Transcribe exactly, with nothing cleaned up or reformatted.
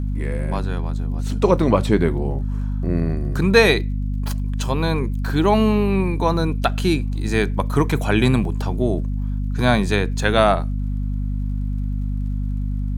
예. 맞아요, 맞아요, 맞아요. 습도 같은 거 맞춰야 되고. 음. 근데 저는 그런 거는 딱히 이제 막 그렇게 관리는 못 하고 그냥 이제 제가